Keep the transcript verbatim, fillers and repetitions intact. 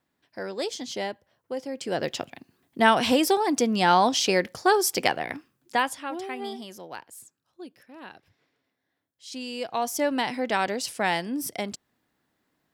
her relationship with her two other children. Now, Hazel and Danielle shared clothes together. That's how what? tiny Hazel was. Holy crap. She also met her daughter's friends and